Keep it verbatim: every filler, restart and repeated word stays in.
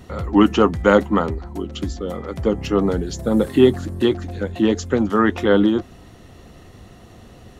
uh, Roger Bergman, which is a, a Dutch journalist, and he, ex he, ex he explained very clearly